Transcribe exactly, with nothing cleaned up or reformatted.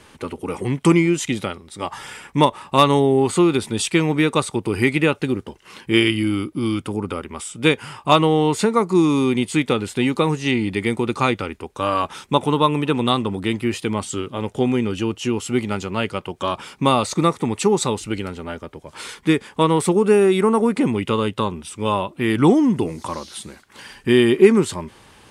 だとこれ本当に有識事態なんですが、まああのそういうですね、主権を脅かすことを平気でやってくるというところであります。で、あの尖閣についてはですね、夕刊フジで原稿で書いたりとか、まあ、この番組でも何度も言及してます。あの公務員の常駐をすべきなんじゃないかとか、まあ、少なくとも調査をすべきなんじゃないかとかで、あのそこでいろんなご意見もいただいたんですが、えー、ロンドンからですね、えー、M さん